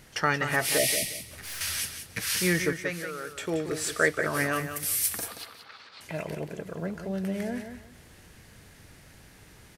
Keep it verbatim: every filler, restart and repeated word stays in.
trying to have to use your finger or tool to scrape it around. Got a little bit of a wrinkle in there.